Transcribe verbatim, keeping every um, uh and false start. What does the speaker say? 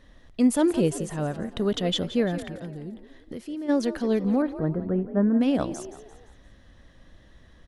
In some cases, however, to which I shall hereafter allude, the females are colored more splendidly than the males.